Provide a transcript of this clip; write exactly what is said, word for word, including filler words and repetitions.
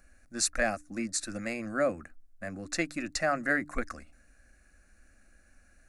This path leads to the main road and will take you to town very quickly.